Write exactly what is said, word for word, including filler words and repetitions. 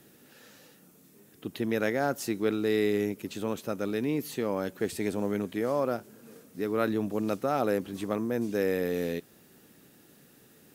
tutti i miei ragazzi, quelli che ci sono stati all'inizio e questi che sono venuti ora, di augurargli un buon Natale, principalmente